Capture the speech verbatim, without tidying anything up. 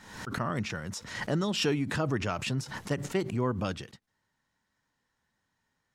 for car insurance, and they'll show you coverage options that fit your budget.